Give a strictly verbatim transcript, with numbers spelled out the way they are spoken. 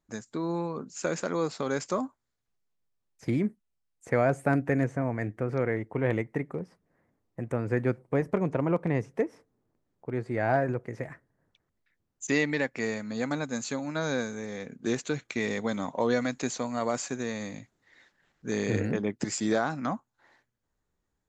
¿Tú sabes algo sobre esto? Sí, sé bastante en este momento sobre vehículos eléctricos. Entonces, yo puedes preguntarme lo que necesites, curiosidades, lo que sea. Sí, mira que me llama la atención. Una de, de, de esto es que, bueno, obviamente son a base de, de Ujú. electricidad, ¿no?